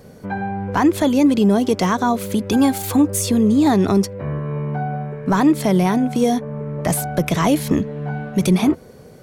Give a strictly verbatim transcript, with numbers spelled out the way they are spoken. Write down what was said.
Wann verlieren wir die Neugier darauf, wie Dinge funktionieren? Und wann verlernen wir das Begreifen mit den Händen?